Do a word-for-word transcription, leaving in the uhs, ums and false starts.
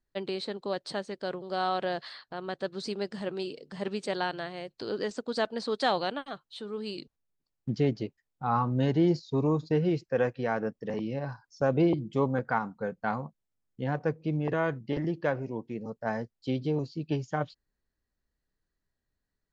Presentation को अच्छा से करूंगा और अ, मतलब उसी में घर में घर भी चलाना है, तो ऐसा कुछ आपने सोचा होगा ना शुरू ही। जी जी। आ, मेरी शुरू से ही इस तरह की आदत रही है। सभी जो मैं काम करता हूँ, यहाँ तक कि मेरा डेली का भी रूटीन होता है, चीजें उसी के हिसाब